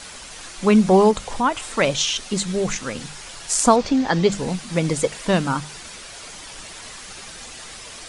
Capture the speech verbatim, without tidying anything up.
When boiled quite fresh is watery. Salting a little renders it firmer.